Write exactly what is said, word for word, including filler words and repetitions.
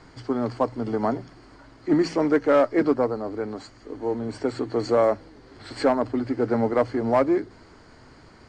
Господинот Фатмир Лимани. И мислам дека е додадена вредност во Министерството за социјална политика, демографија и млади